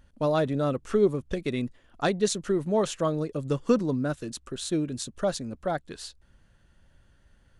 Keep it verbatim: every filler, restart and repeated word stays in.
While I do not approve of picketing, I disapprove more strongly of the hoodlum methods pursued in suppressing the practice.